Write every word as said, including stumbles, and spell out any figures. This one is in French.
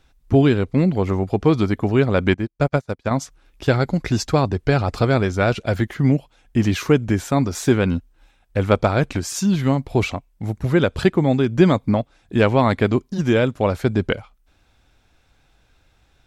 Pour y répondre, je vous propose de découvrir la B D Papa Sapiens, qui raconte l'histoire des pères à travers les âges avec humour et les chouettes dessins de Sévanie. Elle va paraître le six juin prochain. Vous pouvez la précommander dès maintenant et avoir un cadeau idéal pour la fête des pères.